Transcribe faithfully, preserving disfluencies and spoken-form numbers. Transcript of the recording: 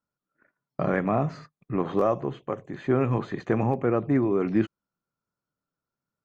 Además, los datos, particiones o sistemas operativos del disco